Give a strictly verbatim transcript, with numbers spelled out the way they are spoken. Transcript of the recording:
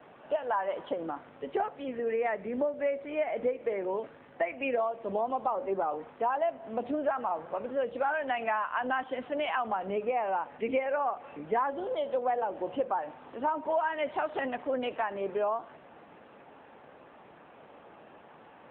တက်လာတဲ့အချိန်မှာတချို့ပြည်သူတွေကဒီမိုကရေစီရဲ့အဓိပ္ပာယ်ကိုသိပြီးတော့သဘောမပေါက်သေးပါဘူးဒါလည်းမထူးဆန်းပါဘူးဘာဖြစ်လို့ကျွန်တော်တို့နိုင်ငံအာဏာရှင်စနစ်အောက်မှာနေခဲ့ရတာတကယ်တော့ရာစုနှစ်တစ်ဝက်လောက်ကိုဖြစ်ပါတယ်၁၉၆၂ခုနှစ်ကနေပြီးတော့